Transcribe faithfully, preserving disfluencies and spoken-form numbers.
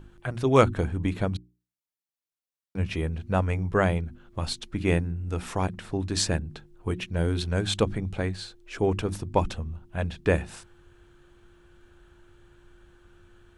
and the worker who becomes energy and numbing brain must begin the frightful descent, which knows no stopping place short of the bottom and death.